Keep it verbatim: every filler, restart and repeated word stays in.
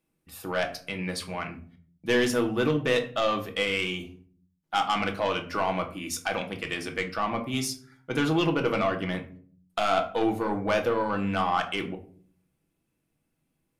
threat in this one. There is a little bit of a, I'm going to call it a drama piece. I don't think it is a big drama piece, but there's a little bit of an argument uh, over whether or not it